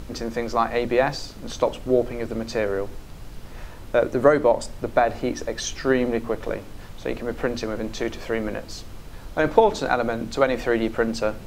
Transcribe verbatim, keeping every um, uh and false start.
in things like A B S and stops warping of the material. Uh, the robots, the bed heats extremely quickly, so you can be printing within two to three minutes. An important element to any three D printer